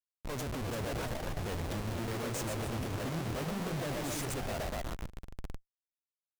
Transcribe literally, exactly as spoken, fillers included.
Positif berada dan dewan selama hidup hari bagi membantu sesetara.